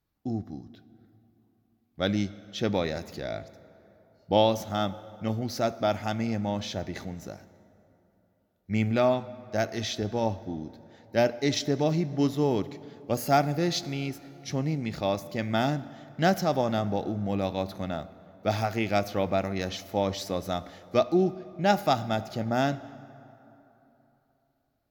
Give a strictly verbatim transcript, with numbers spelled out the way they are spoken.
او بود. ولی چه باید کرد؟ باز هم نحوست بر همه ما شبیخون زد. میملا در اشتباه بود، در اشتباهی بزرگ، و سرنوشت نیز چنین می‌خواست که من نتوانم با او ملاقات کنم و حقیقت را برایش فاش سازم و او نفهمد که من